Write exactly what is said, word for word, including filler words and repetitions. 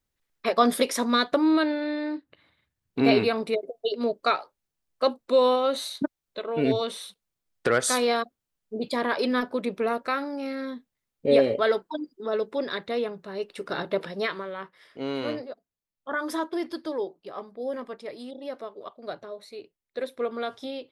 Kayak konflik sama temen, kayak Hmm. yang dia cari muka ke bos, Hmm. terus Terus? kayak bicarain aku di belakangnya. Ya, Hmm. walaupun walaupun ada yang baik juga ada banyak malah. Cuman Hmm. ya, orang satu itu tuh loh, ya ampun, apa dia iri apa aku aku nggak tahu sih. Terus belum lagi